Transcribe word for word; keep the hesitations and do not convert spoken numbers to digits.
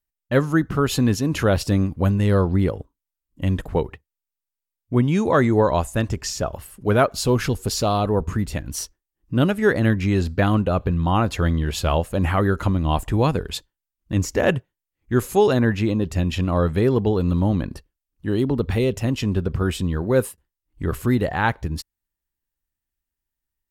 Every person is interesting when they are real." End quote. When you are your authentic self, without social facade or pretense, none of your energy is bound up in monitoring yourself and how you're coming off to others. Instead, your full energy and attention are available in the moment. You're able to pay attention to the person you're with. You're free to act and